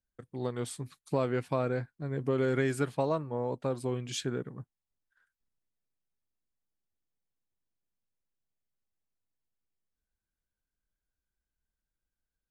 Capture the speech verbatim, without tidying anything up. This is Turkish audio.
kullanıyorsun? Klavye, fare. Hani böyle Razer falan mı? O tarz oyuncu şeyleri mi?